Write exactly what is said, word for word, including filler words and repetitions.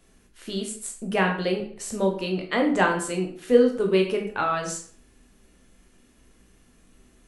Feasts, gambling, smoking, and dancing filled the vacant hours.